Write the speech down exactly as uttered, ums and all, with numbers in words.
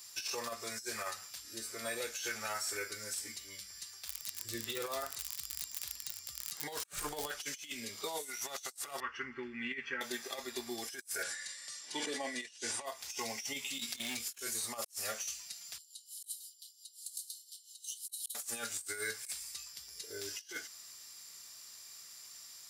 Szklona benzyna. Jest to najlepszy na srebrne styki. Wybiela. Można spróbować czymś innym. To już wasza sprawa, czym to umiejecie, aby, aby to było czyste. Tutaj mamy jeszcze dwa przełączniki i przedwzmacniacz. Wzmacniacz z yy, trzy.